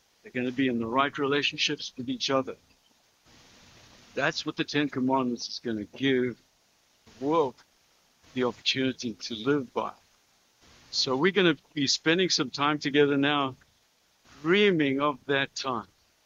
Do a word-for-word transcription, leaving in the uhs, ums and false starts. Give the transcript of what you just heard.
They're going to be in the right relationships with each other. That's what the Ten Commandments is going to give the world the opportunity to live by. So we're going to be spending some time together now, dreaming of that time.